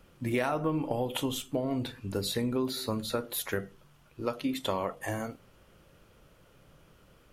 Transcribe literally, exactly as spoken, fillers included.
The album also spawned the singles "Sunset Strip", "Lucky Star" and